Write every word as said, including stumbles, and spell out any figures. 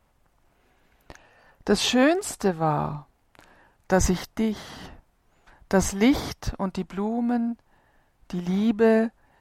Das Schönste war, dass ich dich, das Licht und die Blumen, die Liebe